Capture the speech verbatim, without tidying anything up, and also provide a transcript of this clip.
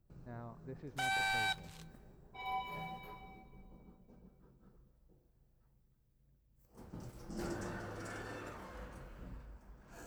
Now, this is my proposal.